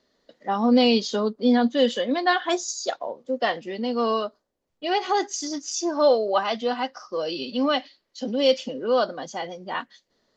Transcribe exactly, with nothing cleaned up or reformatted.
然后那时候印象最深，因为当时还小，就感觉那个，因为它的其实气候我还觉得还可以，因为成都也挺热的嘛，夏天家。